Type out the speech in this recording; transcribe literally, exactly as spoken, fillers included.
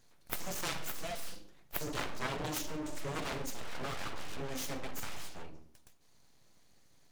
Zusätzlich zu der dänischen Provinzialer-Aquinischen Bezeichnung.